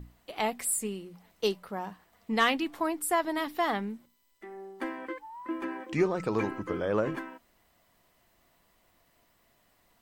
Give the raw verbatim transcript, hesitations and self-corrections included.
X C, Acra, ninety point seven F M. Do you like a little ukulele?